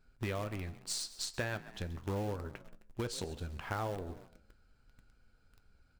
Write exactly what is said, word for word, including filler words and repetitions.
The audience stamped and roared, whistled and howled.